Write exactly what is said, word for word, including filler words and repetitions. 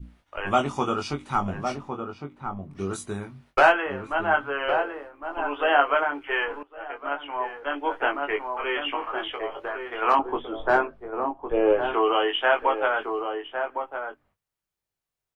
ولی خدا رو شکر تموم ولی خدا رو شکر تموم درسته؟ بله درسته؟ من از بله من روزهای اول هم که خدمت شما بودم گفتم که کار شما شورای در تهران خصوصا تهران خصوصا شورای شهر با توجه شورای شهر با توجه